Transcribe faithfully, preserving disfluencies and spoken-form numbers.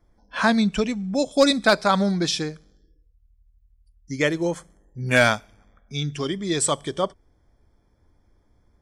همینطوری بخوریم تا تموم بشه. دیگری گفت نه، اینطوری بی حساب کتاب